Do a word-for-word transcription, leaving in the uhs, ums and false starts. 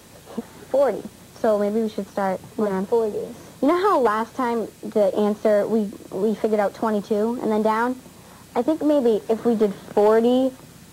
forty. So maybe we should start around forties. You know how last time the answer, we, we figured out twenty-two and then down? I think maybe if we did forty